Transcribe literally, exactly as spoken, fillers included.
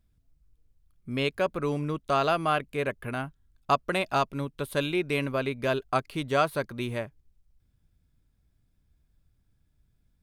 Make-up room ਨੂੰ ਤਾਲਾ ਮਾਰ ਕੇ ਰੱਖਣਾ ਆਪਣੇ ਆਪ ਨੂੰ ਤਸੱਲੀ ਦੇਣ ਵਾਲੀ ਗੱਲ ਆਖੀ ਜਾ ਸਕਦੀ ਹੈ.